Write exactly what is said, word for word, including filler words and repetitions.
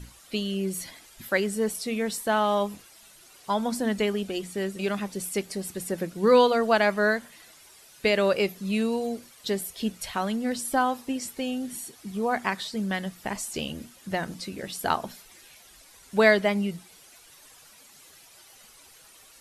these phrases to yourself almost on a daily basis. You don't have to stick to a specific rule or whatever. Pero if you just keep telling yourself these things, you are actually manifesting them to yourself. Where then you